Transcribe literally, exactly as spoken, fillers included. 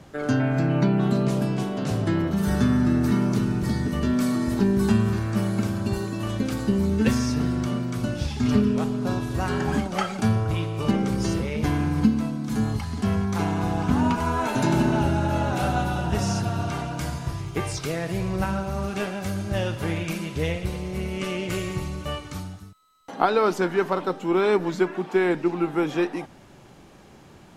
Alors, c'est Vieux Farka Touré, vous écoutez W G X.